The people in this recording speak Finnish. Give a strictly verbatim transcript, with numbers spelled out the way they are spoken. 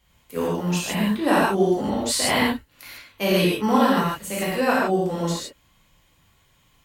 uupumukseen, työuupumukseen. Eli molemmat sekä työuupumus